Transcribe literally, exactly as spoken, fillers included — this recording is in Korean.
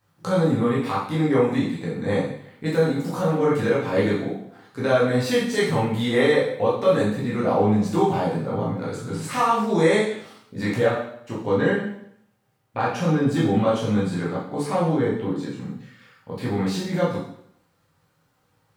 북한은 인원이 바뀌는 경우도 있기 때문에 일단 입국하는 걸 기다려 봐야 되고 그 다음에 실제 경기에 어떤 엔트리로 나오는지도 봐야 된다고 합니다. 그래서 사후에 이제 계약 조건을 맞췄는지 못 맞췄는지를 갖고 사후에 또 이제 좀 어떻게 보면 시비가 붙